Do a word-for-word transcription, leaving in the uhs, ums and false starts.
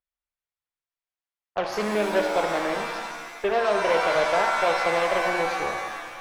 Els cinc membres permanents tenen el dret a vetar qualsevol resolució.